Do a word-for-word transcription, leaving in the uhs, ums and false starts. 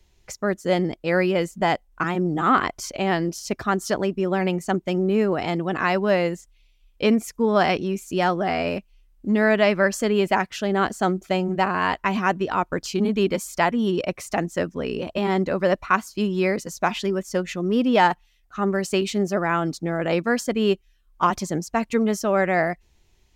experts in areas that I'm not, and to constantly be learning something new. And when I was in school at U C L A, neurodiversity is actually not something that I had the opportunity to study extensively. And over the past few years, especially with social media, conversations around neurodiversity, autism spectrum disorder,